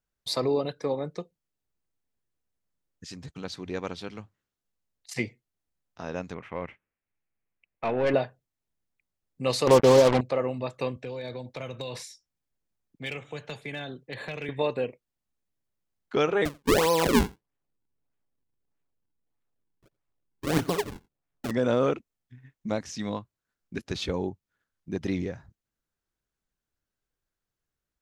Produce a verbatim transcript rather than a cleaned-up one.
saludo en este momento. ¿Te sientes con la seguridad para hacerlo? Sí. Adelante, por favor. Abuela, no solo te voy a comprar un bastón, te voy a comprar dos. Mi respuesta final es Harry Potter. ¡Correcto! El ganador máximo de este show de trivia.